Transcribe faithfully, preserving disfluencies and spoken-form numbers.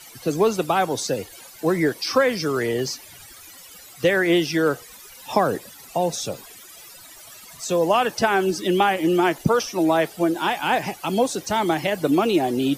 Because what does the Bible say? Where your treasure is, there is your heart also. So a lot of times in my in my personal life, when I, I, I most of the time I had the money I need,